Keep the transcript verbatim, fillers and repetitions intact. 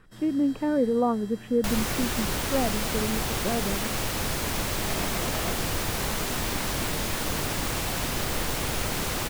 She had been carried along as if she had been seeking thread instead of Missus Fairbrother.